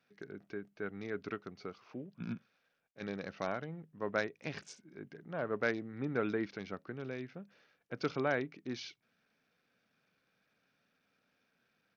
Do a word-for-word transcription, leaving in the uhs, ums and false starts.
te, ter neerdrukkend uh, gevoel. Mm. En een ervaring waarbij je echt, nou, waarbij je minder leeft dan je zou kunnen leven. En tegelijk is